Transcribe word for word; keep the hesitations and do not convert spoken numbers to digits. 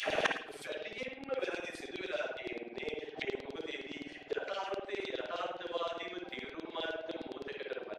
වැඩියෙන්ම වැරදි සිදු වෙලා තියෙන්නේ මේ මොකදේදී යථාර්ථයේ යථාර්ථවාදීව තීරුම් මාර්ග මොහොතකටම